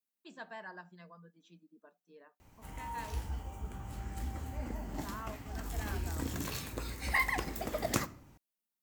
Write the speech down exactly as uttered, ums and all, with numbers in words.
Fammi sapere alla fine quando decidi di partire. Ok? Ciao, buona serata.